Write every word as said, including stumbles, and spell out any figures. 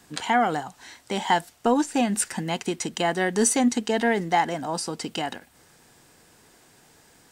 parallel. They have both ends connected together, this end together and that end also together.